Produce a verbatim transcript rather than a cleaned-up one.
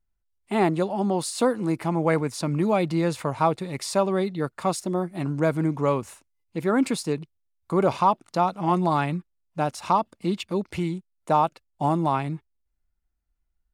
And you'll almost certainly come away with some new ideas for how to accelerate your customer and revenue growth. If you're interested, go to hop dot online. That's hop, H O P dot online.